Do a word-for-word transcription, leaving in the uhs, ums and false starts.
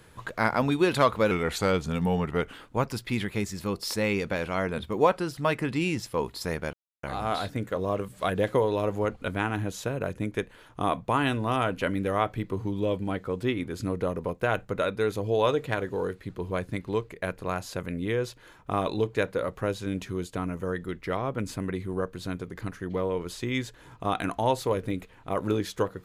And we will talk about it ourselves in a moment, about what does Peter Casey's vote say about Ireland, but what does Michael D's vote say about Ireland? Uh, I think a lot of, I'd echo a lot of what Ivana has said. I think that uh, by and large, I mean, there are people who love Michael D. There's no doubt about that. But uh, there's a whole other category of people who I think look at the last seven years, uh, looked at the, a president who has done a very good job and somebody who represented the country well overseas, uh, and also, I think, uh, really struck a